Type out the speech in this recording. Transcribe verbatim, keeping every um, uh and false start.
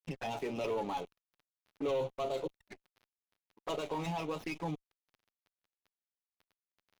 están haciendo algo mal. Los patacones, patacón es algo así como